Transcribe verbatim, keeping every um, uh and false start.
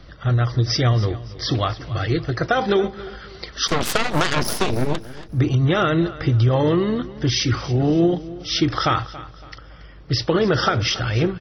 אנחנו ציירנו צורת בית וכתבנו שלושה מעשים בעניין פדיון ושחרור שפחה. מספרים אחד ושתיים